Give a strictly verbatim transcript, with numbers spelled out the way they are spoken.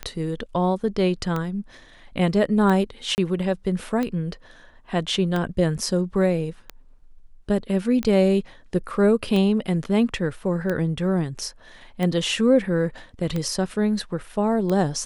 all the daytime, and at night she would have been frightened had she not been so brave. But every day the crow came and thanked her for her endurance, and assured her that his sufferings were far less